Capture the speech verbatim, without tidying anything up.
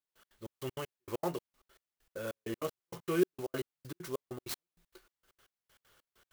Donc en ce moment ils le vendent. Euh, les gens sont curieux de voir les deux, tu vois comment ils sont.